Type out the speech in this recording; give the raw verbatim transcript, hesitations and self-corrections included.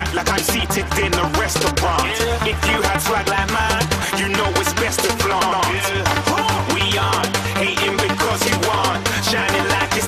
like I'm seated in a restaurant. If you had swag like mine, you know it's best to flaunt. We aren't hating because you aren't shining like it's